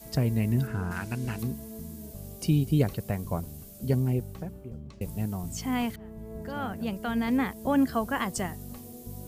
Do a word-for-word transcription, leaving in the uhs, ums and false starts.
ใจในเนื้อหานั้นๆที่ที่อยากจะแต่งก่อนยังไงแป๊บเดียวเสร็จแน่นอนใช่ค่ะก็อย่างตอนนั้นน่ะอ้นเขาก็อาจจะ